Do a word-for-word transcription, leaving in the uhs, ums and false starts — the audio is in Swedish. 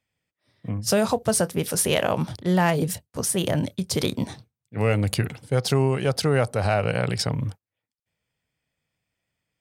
Mm. Så jag hoppas att vi får se dem live på scen i Turin. Det var ändå kul. För jag tror, jag tror ju att det här är liksom